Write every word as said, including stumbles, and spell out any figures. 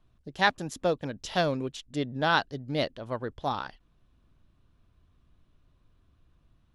The captain spoke in a tone which did not admit of a reply.